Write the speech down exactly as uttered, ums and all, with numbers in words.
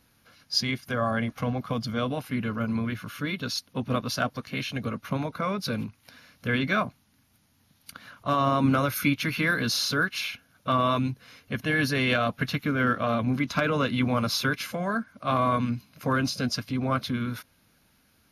see if there are any promo codes available for you to rent a movie for free. Just open up this application and go to promo codes, and there you go. Um, another feature here is search. Um, if there is a uh, particular uh, movie title that you want to search for, um, for instance, if you want to